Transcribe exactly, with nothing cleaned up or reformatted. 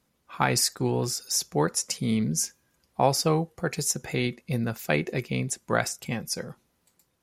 High schools sports teams also participate in the fight against breast cancer.